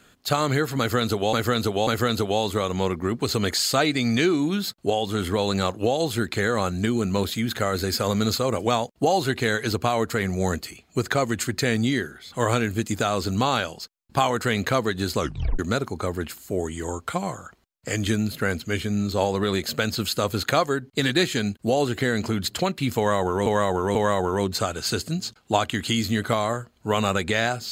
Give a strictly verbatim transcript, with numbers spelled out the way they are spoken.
Tom here from my friends at Wal- my friends at Wal- my friends at Walser Automotive Group with some exciting news. Walser's rolling out Walser Care on new and most used cars they sell in Minnesota. Well, Walser Care is a powertrain warranty with coverage for ten years or one hundred fifty thousand miles. Powertrain coverage is like your medical coverage for your car. Engines, transmissions, all the really expensive stuff is covered. In addition, Walser Care includes twenty-four hour roadside assistance, lock your keys in your car, run out of gas,